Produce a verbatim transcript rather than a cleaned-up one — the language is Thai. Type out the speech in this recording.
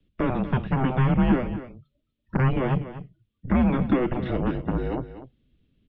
แต่มันทำให้เราได้หรือยังรู้ไหมเรื่องนั้นกลายเป็นข่าวใหญ่ไปแล้ว